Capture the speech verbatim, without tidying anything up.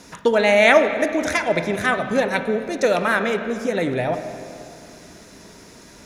ตัวแล้วแล้วกูแค่ออกไปกินข้าวกับเพื่อนอะกูไม่เจออาม่าไม่ไม่เครียดอะไรอยู่แล้ว